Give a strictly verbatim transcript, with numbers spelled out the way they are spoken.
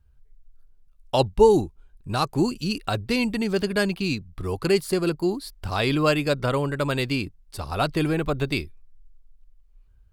అబ్బో! నాకు ఈ అద్దె ఇంటిని వెతకడానికి బ్రోకరేజ్ సేవలకు స్థాయిల వారీగా ధర ఉండటమనేది చాలా తెలివైన పద్ధతి.